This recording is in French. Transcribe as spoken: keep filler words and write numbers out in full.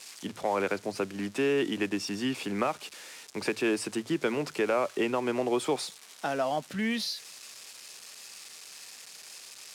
il prend les responsabilités, il est décisif, il marque. Donc cette, cette équipe, elle montre qu'elle a énormément de ressources. Alors en plus,